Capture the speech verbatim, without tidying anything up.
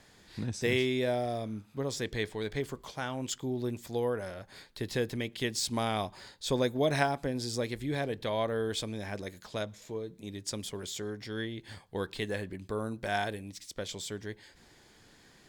Nice, they nice. Um, what else do they pay for? They pay for clown school in Florida to, to to make kids smile. So like what happens is like if you had a daughter or something that had like a club foot, needed some sort of surgery, or a kid that had been burned bad and needs special surgery,